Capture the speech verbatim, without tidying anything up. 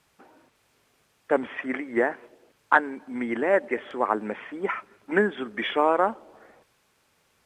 تمثيلية عن ميلاد يسوع المسيح منذ البشارة